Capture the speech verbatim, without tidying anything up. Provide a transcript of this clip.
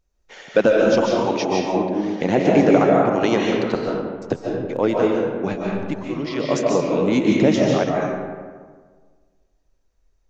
بدل شخص هو مش موجود. يعني هل في اي تبعات قانونيه ممكن تستخدم الاي اي ده؟ وهل التكنولوجيا اصلا لكشف عن